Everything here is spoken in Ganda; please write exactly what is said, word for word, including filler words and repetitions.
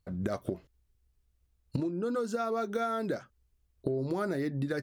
addako. Mu nnono z'Abaganda omwana yeddira